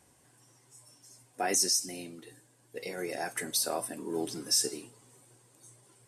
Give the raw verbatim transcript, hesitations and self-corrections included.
Byzas named the area after himself and ruled in the city.